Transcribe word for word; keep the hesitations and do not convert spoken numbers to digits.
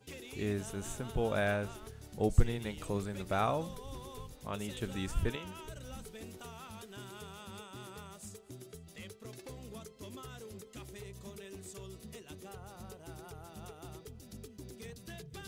is as simple as opening and closing the valve on each of these fittings.